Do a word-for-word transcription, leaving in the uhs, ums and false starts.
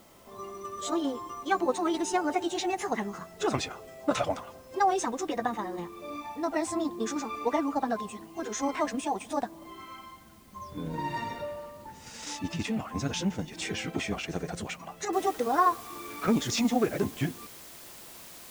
所以，要不我作为一个仙娥，在帝君身边伺候他如何？这怎么行？那太荒唐了。那我也想不出别的办法来了呀。那不然司命，你说说，我该如何帮到帝君？或者说他有什么需要我去做的？嗯，以帝君老人家的身份，也确实不需要谁再为他做什么了。这不就得了？可你是清修未来的女君，